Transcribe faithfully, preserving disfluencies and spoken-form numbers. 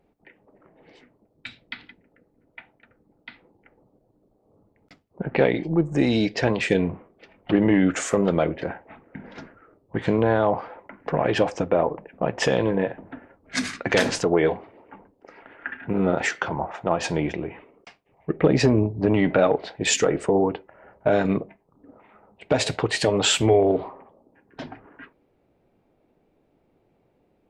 Okay, with the tension removed from the motor, we can now prise off the belt by turning it against the wheel, and then that should come off nice and easily. Replacing the new belt is straightforward. Um, it's best to put it on the small